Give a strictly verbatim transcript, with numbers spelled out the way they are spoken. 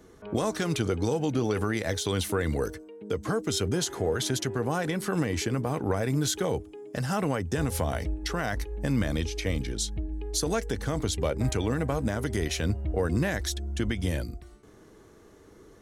Welcome to the Global Delivery Excellence Framework. The purpose of this course is to provide information about writing the scope and how to identify, track, and manage changes. Select the compass button to learn about navigation or next to begin.